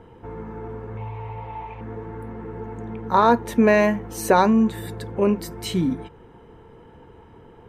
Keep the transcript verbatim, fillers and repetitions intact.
Atme sanft und tief.